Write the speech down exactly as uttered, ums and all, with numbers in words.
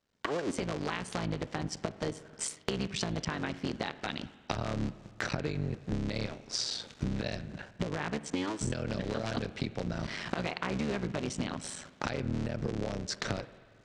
I wouldn't say the last line of defense, but the eighty percent of the time I feed that bunny. Um, cutting nails, then. The rabbit's nails? No, no, we're on to people now. Okay, I do everybody's nails. I have never once cut